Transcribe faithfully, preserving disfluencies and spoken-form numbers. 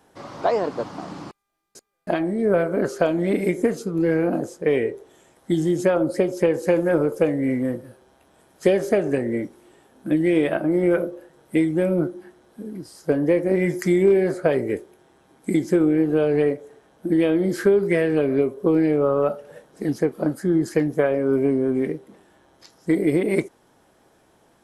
काही हरकत नाही. सांगली भागात सांगली एकच उदाहरण असं आहे की जिथं आमच्या चर्चा न होता निर्णय चर्चा झाली. म्हणजे आम्ही एकदम संध्याकाळी टी व्हीवरच पाहिजे की इथं उमेदवार आहे. म्हणजे आम्ही शोध घ्यायला लागलो कोण आहे बाबा, त्यांचं कॉन्ट्रिब्युशन काय वगैरे वगैरे. ते हे एक